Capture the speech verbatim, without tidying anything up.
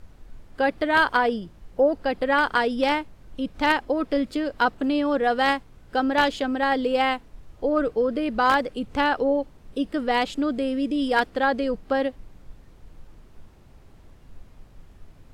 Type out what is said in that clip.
कटरा आई ओह् कटरा आइयै इत्थै होटल च अपने ओह् र'वै कमरा शमरा लेऐ और ओह्दे बाद इत्थै ओह् इक वैश्णो देवी दी यात्रा दे उप्पर